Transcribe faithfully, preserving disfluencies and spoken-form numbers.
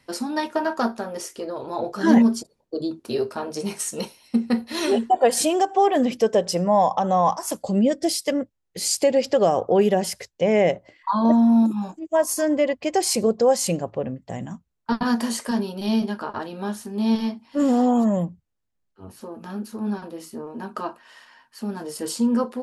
そんな行かなかったんですけど、まあ、お金はい。持ちの国っていう感じですね。だからシンガポールの人たちも、あの、朝コミュートして、してる人が多いらしくて、あ私は住んでるけど仕事はシンガポールみたいな。あ、ああ、確かにね、なんかありますね。うんうん。そう、なん、そうなんですよ。なんか、そうなんですよ。シンガポ